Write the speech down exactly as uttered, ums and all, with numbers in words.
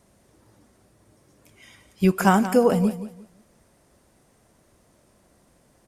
You can't go any...